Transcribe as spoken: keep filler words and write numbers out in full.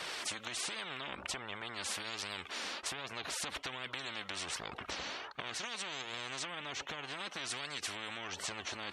Тига семь, но, тем не менее, связанным, связанных с автомобилями, безусловно. Сразу называю наши координаты. Звонить вы можете, начиная